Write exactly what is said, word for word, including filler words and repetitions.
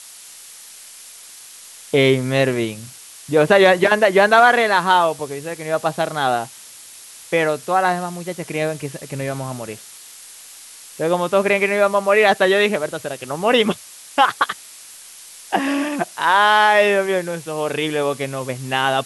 Ey, Mervin. Yo, o sea, yo, yo, anda- yo andaba relajado porque yo sabía que no iba a pasar nada. Pero todas las demás muchachas creían que, que no íbamos a morir. Entonces, como todos creían que no íbamos a morir, hasta yo dije, ¿verdad? ¿Será que no morimos? Ay, Dios mío, no, eso es horrible porque no ves nada.